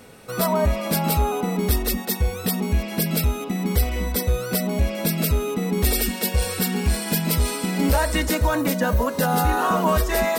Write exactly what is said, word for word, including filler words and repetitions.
Ngati chikondi chavuta